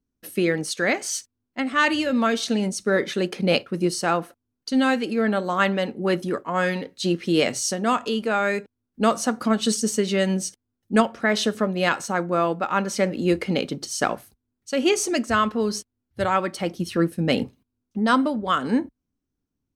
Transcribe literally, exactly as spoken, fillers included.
fear and stress? And how do you emotionally and spiritually connect with yourself to know that you're in alignment with your own G P S? So not ego, not subconscious decisions, not pressure from the outside world, but understand that you're connected to self. So here's some examples that I would take you through for me. Number one,